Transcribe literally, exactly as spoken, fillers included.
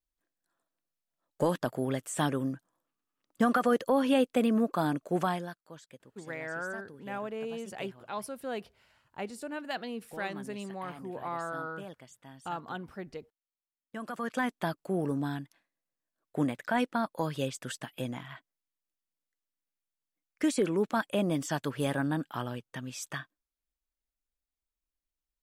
Kohta kuulet sadun, jonka voit ohjeitteni mukaan kuvailla kosketuksellasi satuja. Nowadays, I also feel like I just don't have that many friends anymore who are um, unpredictable. Jonka voit laittaa kuulumaan, kun et kaipaa ohjeistusta enää. Kysy lupa ennen satuhieronnan aloittamista.